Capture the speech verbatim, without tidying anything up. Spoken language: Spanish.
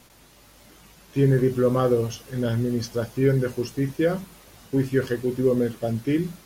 Tiene diplomados en Administración de Justicia, Juicio Ejecutivo Mercantil